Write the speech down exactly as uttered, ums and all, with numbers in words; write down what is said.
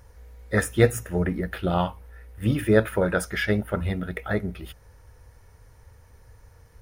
Erst jetzt wurde ihr klar, wie wertvoll das Geschenk von Henrik eigentlich war.